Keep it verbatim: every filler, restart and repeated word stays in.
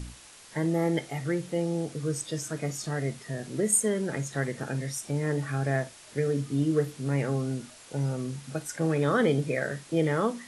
And then everything was just like I started to listen. I started to understand how to really be with my own, um, what's going on in here, you know?